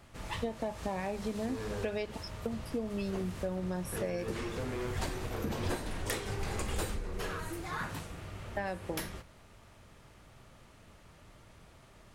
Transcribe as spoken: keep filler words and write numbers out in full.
Já tá tarde, né? É. Aproveitar um filminho, então, uma série. Tá bom.